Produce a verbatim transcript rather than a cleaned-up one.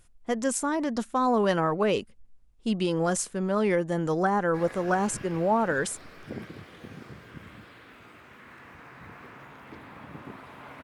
had decided to follow in our wake, he being less familiar than the latter with Alaskan waters.